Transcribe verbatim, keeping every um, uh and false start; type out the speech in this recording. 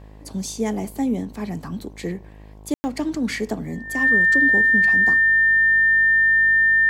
从西安来三原发展党组织，介绍张仲实等人加入了中国共产党。